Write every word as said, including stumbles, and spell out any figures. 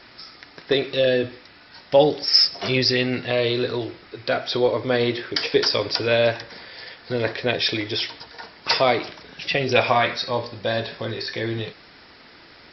think uh, bolts using a little adapter what I've made, which fits onto there, and then I can actually just height change the height of the bed when it's going in.